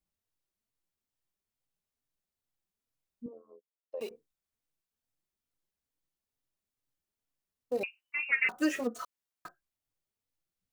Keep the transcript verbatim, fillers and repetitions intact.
嗯，对。对，字数凑